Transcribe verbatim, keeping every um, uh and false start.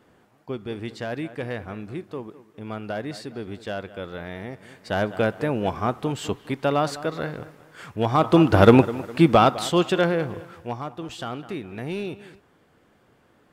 कोई व्यभिचारी कहे हम भी तो ईमानदारी से व्यभिचार कर रहे हैं, साहब कहते हैं वहाँ तुम सुख की तलाश कर रहे हो, वहाँ तुम धर्म की बात सोच रहे हो, वहाँ तुम शांति नहीं,